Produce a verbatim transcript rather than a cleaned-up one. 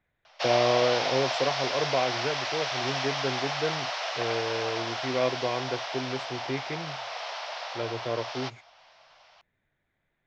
فهو بصراحة الأربع أجزاء بتوعه حلوين جدا جدا. آه وفي برضه عندك فيلم اسمه تيكن، لو ما تعرفوش.